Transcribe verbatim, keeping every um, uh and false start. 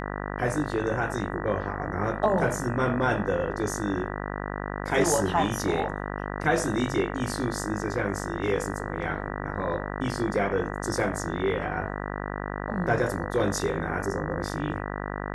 还是觉得他自己不够好，然后他是慢慢的就是开始理解，开始理解艺术师这项职业是怎么样，然后艺术家的这项职业啊，嗯、大家怎么赚钱啊这种东西。